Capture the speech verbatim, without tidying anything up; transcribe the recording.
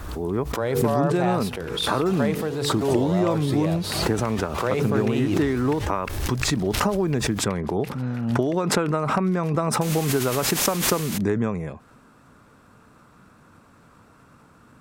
고요. 문제는 다른 그 고위험군 대상자 같은 경우 일 대일로 다 붙지 못하고 있는 실정이고 음. 보호관찰단 한 명당 성범죄자가 십삼 점 사 명이에요.